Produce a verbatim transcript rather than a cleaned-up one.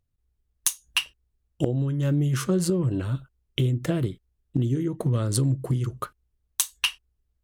Omu nyamaishwa zoona entare niyo y'okubanza omu kwiruka.